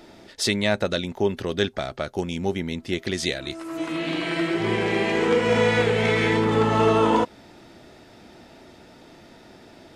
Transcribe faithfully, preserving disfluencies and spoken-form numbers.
segnata dall'incontro del Papa con i movimenti ecclesiali.